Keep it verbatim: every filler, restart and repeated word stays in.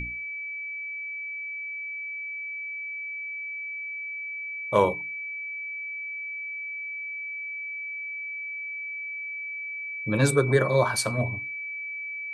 اه، بنسبة كبيرة اه حسموها.